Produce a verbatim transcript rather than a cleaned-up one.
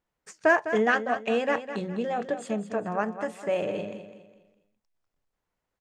L'anno era il milleottocentonovantasei.